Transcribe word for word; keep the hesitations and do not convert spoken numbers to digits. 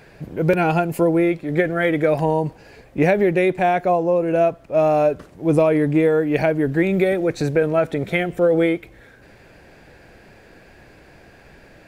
You've been out hunting for a week, you're getting ready to go home. You have your day pack all loaded up uh, with all your gear. You have your green gate, which has been left in camp for a week.